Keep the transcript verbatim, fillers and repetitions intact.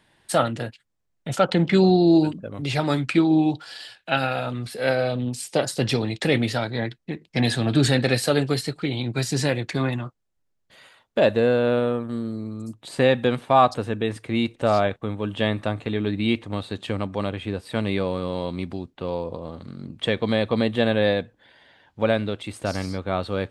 Interessante. È fatto in più, Bel tema. diciamo, in più ehm, s- ehm, sta- stagioni, tre mi sa che, che ne sono. Tu sei interessato in queste qui, in queste serie più o meno? Beh, de- mm, se è ben fatta, se è ben scritta e coinvolgente anche a livello di ritmo, se c'è una buona recitazione, io mi butto. mm, Cioè, come, come genere, volendo ci sta nel mio caso.